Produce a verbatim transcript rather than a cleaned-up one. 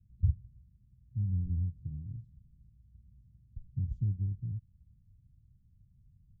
We know we have flaws. We're so grateful